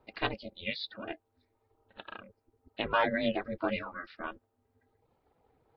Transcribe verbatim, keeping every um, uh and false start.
I kind of get used to it. Um, and migrate everybody over from